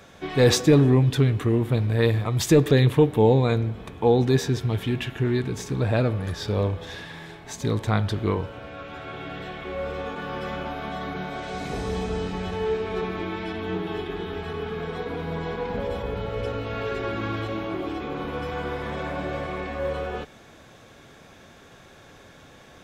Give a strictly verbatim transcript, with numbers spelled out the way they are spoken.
There's still room to improve, and hey, I'm still playing football, and all this is my future career that's still ahead of me, so still time to go.